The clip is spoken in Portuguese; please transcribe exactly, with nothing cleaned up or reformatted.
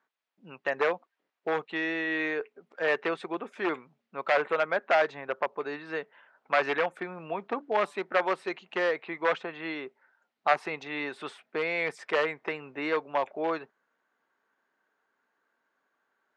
Entendeu? Porque é, tem o segundo filme. No caso, eu tô na metade ainda pra poder dizer. Mas ele é um filme muito bom, assim, pra você que quer, que gosta de, assim, de suspense, quer entender alguma coisa.